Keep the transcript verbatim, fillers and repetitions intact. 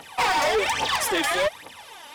Stay fit.